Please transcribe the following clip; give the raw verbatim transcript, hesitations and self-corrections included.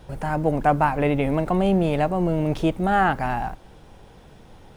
ตาบ่งตาบาปเลยเดี๋ยวมันก็ไม่มีแล้วว่ามึงมึงคิดมากอ่ะ